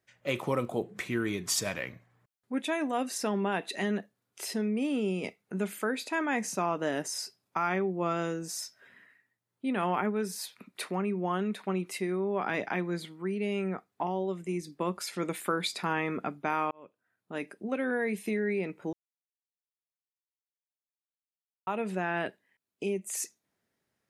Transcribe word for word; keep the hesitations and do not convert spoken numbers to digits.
a quote-unquote period setting. Which I love so much. And to me, the first time I saw this, I was, you know, I was twenty-one, twenty-two. I, I was reading all of these books for the first time about, like, literary theory and political. A lot of that, it's